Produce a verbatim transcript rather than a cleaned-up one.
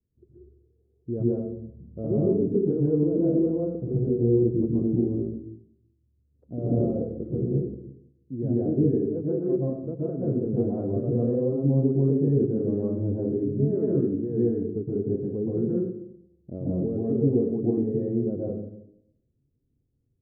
Yeah. yeah. Uh, I don't think it's a terrible that idea was. I think it was much more, uh, specialist. Yeah, yeah, it is. Every car, that's kind of the thing I like about A O S more forty K is everyone has a very, very specific flavor. Um, where I feel like forty K, that